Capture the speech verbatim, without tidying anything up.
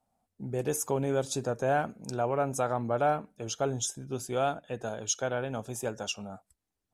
Berezko unibertsitatea, laborantza ganbara, euskal instituzioa eta euskararen ofizialtasuna.